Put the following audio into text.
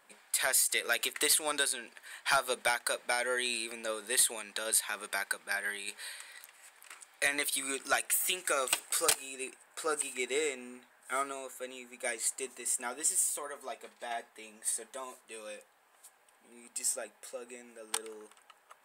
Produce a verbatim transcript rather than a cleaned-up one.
test it. Like if this one doesn't have a backup battery, even though this one does have a backup battery, and if you like think of plugging it, plugging it in, I don't know if any of you guys did this. Now this is sort of like a bad thing, so don't do it. You just like plug in the little